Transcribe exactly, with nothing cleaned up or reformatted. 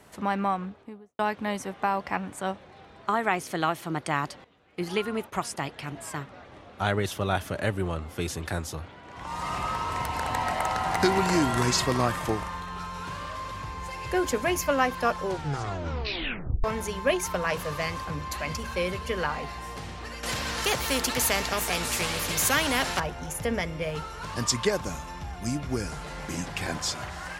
for my mum, who was diagnosed with bowel cancer. I Raise for Life for my dad, who's living with prostate cancer. I raise for life for everyone facing cancer. Who will you raise for life for? Go to race for life dot org now. Swansea Race for Life event on the twenty-third of July. Get thirty percent off entry if you sign up by Easter Monday. And together, we will beat cancer.